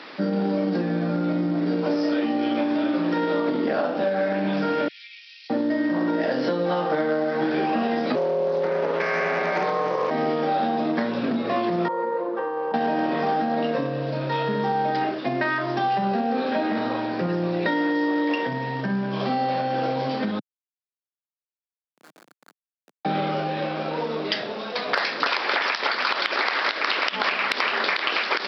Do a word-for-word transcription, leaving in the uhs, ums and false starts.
The other is a lover.